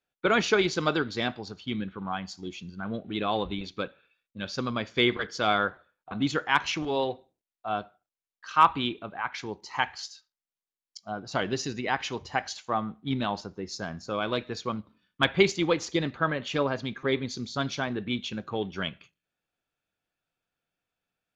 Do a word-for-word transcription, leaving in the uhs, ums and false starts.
But I'll show you some other examples of human for Mine solutions, and I won't read all of these, but you know, some of my favorites are, um, these are actual uh, copy of actual text. Uh, sorry, this is the actual text from emails that they send. So I like this one. My pasty white skin and permanent chill has me craving some sunshine, the beach, and a cold drink.